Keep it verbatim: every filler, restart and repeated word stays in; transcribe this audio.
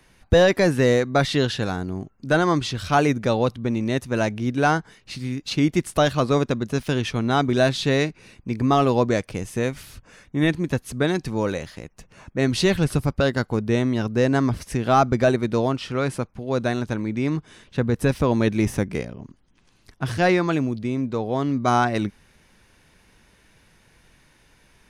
בפרק הזה, בשיר שלנו, דנה ממשיכה להתגרות בנינט ולהגיד לה שהיא תצטרך לעזוב את הבית ספר ראשונה בגלל שנגמר לרובי הכסף. נינט מתעצבנת והולכת. בהמשך לסוף הפרק הקודם, ירדנה מפצירה בגלי ודורון שלא יספרו עדיין לתלמידים שהבית ספר עומד להיסגר. אחרי היום הלימודים, דורון בא אל